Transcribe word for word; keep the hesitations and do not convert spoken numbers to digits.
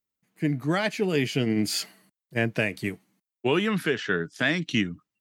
Congratulations and thank you. William Fisher, thank you.